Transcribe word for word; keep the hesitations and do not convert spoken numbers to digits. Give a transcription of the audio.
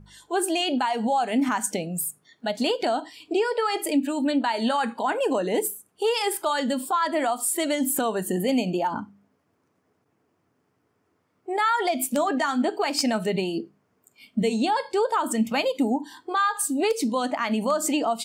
was laid by Warren Hastings. But later, due to its improvement by Lord Cornwallis, he is called the father of civil services in India. Now let's note down the question of the day. The year two thousand twenty-two marks which birth anniversary of